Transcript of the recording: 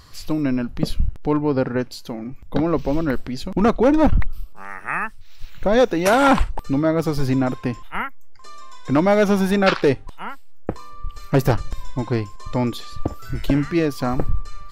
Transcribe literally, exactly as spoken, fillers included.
Redstone en el piso. Polvo de redstone. ¿Cómo lo pongo en el piso? ¡Una cuerda! Ajá. ¡Cállate ya! No me hagas asesinarte. ¿Ah? Que no me hagas asesinarte. ¿Ah? Ahí está. Ok, entonces aquí empieza